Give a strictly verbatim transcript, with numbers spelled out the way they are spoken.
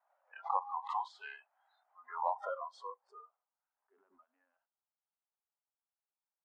comme nous tous, et nous devons faire en sorte que les Maliens